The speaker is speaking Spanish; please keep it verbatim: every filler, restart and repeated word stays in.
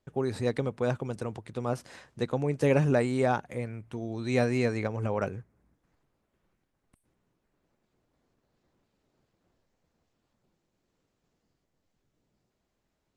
curiosidad que me puedas comentar un poquito más de cómo integras la I A en tu día a día, digamos, laboral.